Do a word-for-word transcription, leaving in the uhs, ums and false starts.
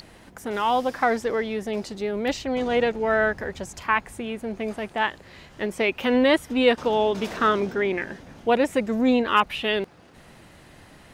And all the cars that we're using to do mission related work or just taxis and things like that, and say, can this vehicle become greener? What is the green option?